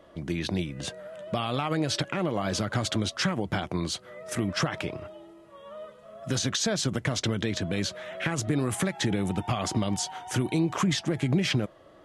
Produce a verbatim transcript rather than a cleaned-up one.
these needs by allowing us to analyze our customers' travel patterns through tracking. The success of the customer database has been reflected over the past months through increased recognition of